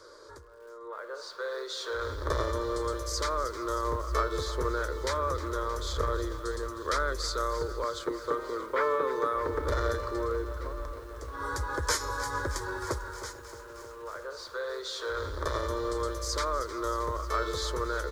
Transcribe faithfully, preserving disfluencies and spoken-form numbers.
Like a spaceship, I don't wanna talk now. I just want that guap now. Shawty bring them racks out. Watch me fucking ball out. Backwood. Like a spaceship, I don't wanna talk now. I just want that.